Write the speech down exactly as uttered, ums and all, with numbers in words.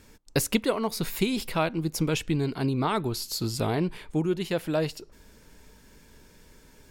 Es gibt ja auch noch so Fähigkeiten, wie zum Beispiel ein Animagus zu sein, wo du dich ja vielleicht